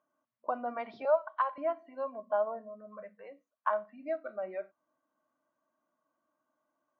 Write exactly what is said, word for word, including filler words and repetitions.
Cuando emergió, había sido mutado en un hombre pez, anfibio con mayor